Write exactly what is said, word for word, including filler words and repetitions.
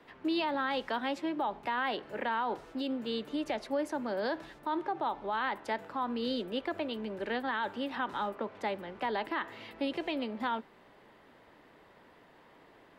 มีอะไรก็ให้ช่วยบอกได้เรายินดีที่จะช่วยเสมอพร้อมกับบอกว่า Just Call Me นี่ก็เป็นอีกหนึ่งเรื่องราวที่ทำเอาตกใจเหมือนกันแล้วค่ะนี่ก็เป็นหนึ่งข่าว